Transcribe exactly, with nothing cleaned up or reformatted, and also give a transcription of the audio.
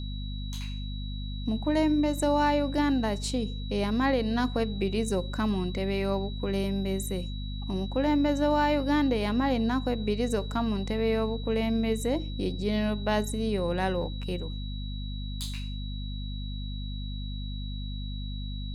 Mukulembeze wa Uganda ki eyamala ennaku ebbiri zokka mu ntebe y'obukulembeze? Omukulembeze wa Uganda eyamala ennaku ebbiri zokka mu ntebe y'obukulembeze ye General Bazilio Olalo Okello.